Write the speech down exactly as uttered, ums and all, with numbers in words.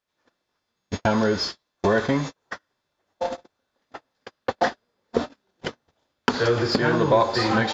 The camera is working. So this here in the box, make